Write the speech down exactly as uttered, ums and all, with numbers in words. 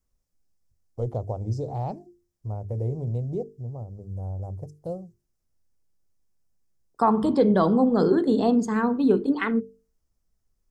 với cả quản lý dự án, mà cái đấy mình nên biết nếu mà mình là làm tester. Còn cái trình độ ngôn ngữ thì em sao, ví dụ tiếng Anh?